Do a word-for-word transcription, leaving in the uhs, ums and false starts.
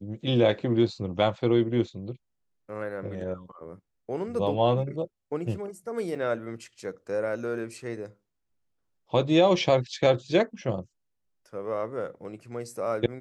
İlla ki biliyorsundur. Benfero'yu biliyorsundur. Aynen Ee, biliyorum abi. Onun da dokuz zamanında on iki Hı. Mayıs'ta mı yeni albüm çıkacaktı? Herhalde öyle bir şeydi. Hadi ya, o şarkı çıkartacak mı şu an? Tabii abi. on iki Mayıs'ta albüm